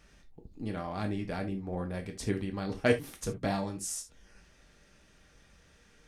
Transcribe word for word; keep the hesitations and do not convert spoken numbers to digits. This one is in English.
you know, I need I need more negativity in my life to balance